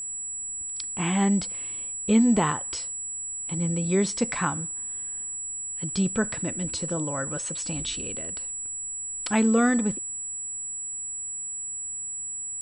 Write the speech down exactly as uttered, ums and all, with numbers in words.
And in that, and in the years to come, a deeper commitment to the Lord was substantiated. I learned with